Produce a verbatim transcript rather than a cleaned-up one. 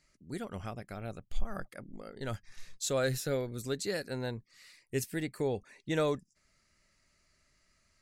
we don't know how that got out of the park, you know. So I so it was legit, and then it's pretty cool, you know.